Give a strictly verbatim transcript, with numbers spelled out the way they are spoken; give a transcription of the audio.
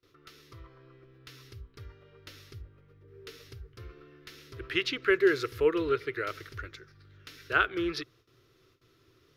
The P E C H printer is a photolithographic printer. That means